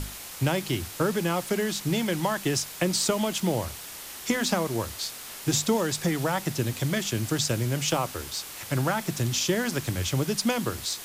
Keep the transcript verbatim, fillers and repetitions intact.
Nike, Urban Outfitters, Neiman Marcus, and so much more. Here's how it works. The stores pay Rakuten a commission for sending them shoppers, and Rakuten shares the commission with its members.